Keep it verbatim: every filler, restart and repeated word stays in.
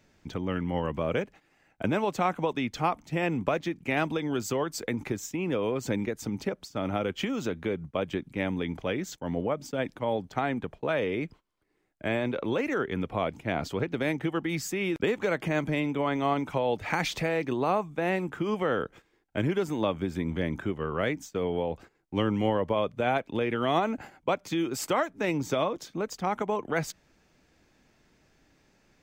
to learn more about it. And then we'll talk about the top ten budget gambling resorts and casinos and get some tips on how to choose a good budget gambling place from a website called Time to Play. And later in the podcast, we'll head to Vancouver, B C. They've got a campaign going on called hashtag Love Vancouver. And who doesn't love visiting Vancouver, right? So we'll learn more about that later on. But to start things out, let's talk about rest.